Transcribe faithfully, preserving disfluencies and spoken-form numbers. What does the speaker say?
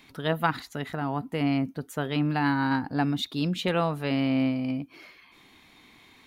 רווח שצריך להראות תוצרים למשקיעים שלו,